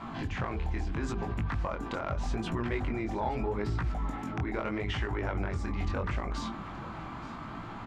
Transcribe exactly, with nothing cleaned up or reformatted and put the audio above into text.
the trunk is visible. But uh, since we're making these long boys, we got to make sure we have nicely detailed trunks.